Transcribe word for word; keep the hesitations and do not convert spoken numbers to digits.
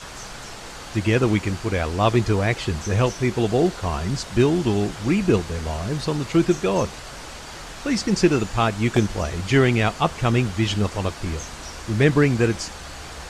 Together we can put our love into action to help people of all kinds build or rebuild their lives on the truth of God. Please consider the part you can play during our upcoming Vision-a-thon appeal, remembering that it's